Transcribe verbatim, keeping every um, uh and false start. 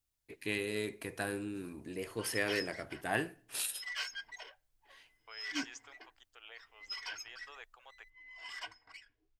¿Qué, qué tan lejos sea de la capital? Pues sí está un poquito lejos, dependiendo de cómo te